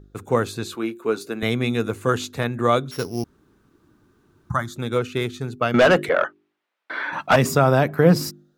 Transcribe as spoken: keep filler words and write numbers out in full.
Of course, this week was the naming of the first ten drugs that will price negotiations by Medicare. I saw that, Chris.